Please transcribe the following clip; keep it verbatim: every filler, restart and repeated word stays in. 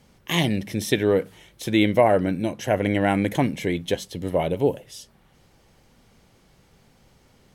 and considerate to the environment, not travelling around the country just to provide a voice.